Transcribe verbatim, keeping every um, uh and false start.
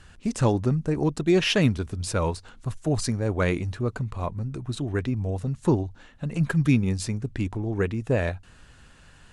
He told them they ought to be ashamed of themselves for forcing their way into a compartment that was already more than full and inconveniencing the people already there.